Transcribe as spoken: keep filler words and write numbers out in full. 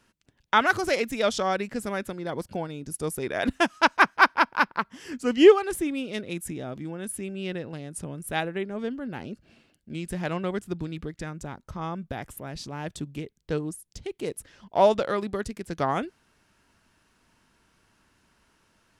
I'm not going to say A T L Shawty because somebody told me that was corny to still say that. So if you want to see me in A T L, if you want to see me in Atlanta on Saturday, November ninth, you need to head on over to the boonie breakdown dot com backslash live to get those tickets. All the early bird tickets are gone.